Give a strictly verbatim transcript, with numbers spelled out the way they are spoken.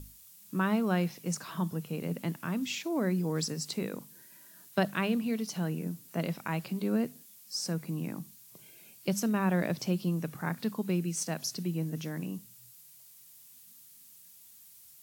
My life is complicated, and I'm sure yours is too. But I am here to tell you that if I can do it, so can you. It's a matter of taking the practical baby steps to begin the journey.